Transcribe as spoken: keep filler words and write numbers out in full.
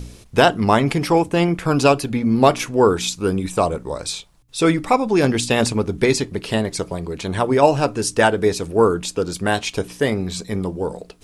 That mind control thing turns out to be much worse than you thought it was. So you probably understand some of the basic mechanics of language and how we all have this database of words that is matched to things in the world.